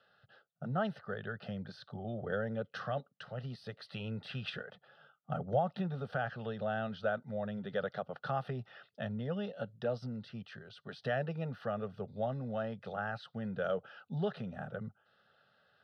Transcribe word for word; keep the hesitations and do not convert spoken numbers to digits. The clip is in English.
A ninth grader came to school wearing a Trump twenty sixteen t-shirt. I walked into the faculty lounge that morning to get a cup of coffee, and nearly a dozen teachers were standing in front of the one-way glass window looking at him.